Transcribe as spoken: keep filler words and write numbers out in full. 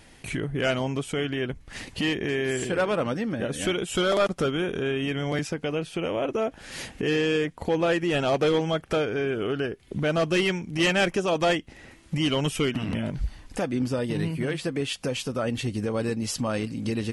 Yani onu da söyleyelim. Ki e, süre var ama değil mi? Ya süre, yani. süre var tabii. E, yirmi Mayıs'a kadar süre var da e, kolaydı yani aday olmak da e, öyle ben adayım diyen herkes aday değil, onu söyleyeyim hmm. yani. Tabii imza gerekiyor. Hı hı. İşte Beşiktaş'ta da aynı şekilde Valerian İsmail, Gelecek